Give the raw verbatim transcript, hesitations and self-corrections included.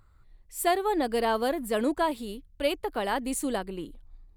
सर्व नगरावर जणू काही प्रेतकळा दिसू लागली.